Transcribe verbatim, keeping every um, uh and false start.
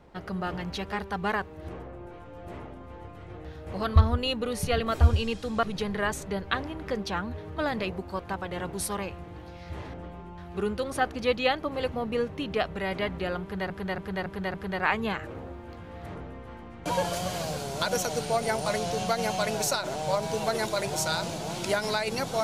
Kembangan, Jakarta Barat. Pohon mahoni berusia lima tahun ini tumbang hujan deras dan angin kencang melanda ibu kota pada Rabu sore. Beruntung saat kejadian pemilik mobil tidak berada dalam kendaraan-kendaraannya. Ada satu pohon yang paling tumbang yang paling besar, pohon tumbang yang paling besar, yang lainnya pohon